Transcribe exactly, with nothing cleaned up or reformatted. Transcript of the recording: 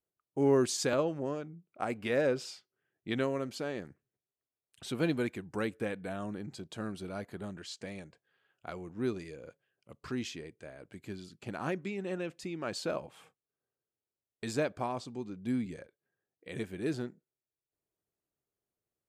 or sell one, I guess. You know what I'm saying? So if anybody could break that down into terms that I could understand, I would really uh, appreciate that, because can I be an N F T myself? Is that possible to do yet? And if it isn't,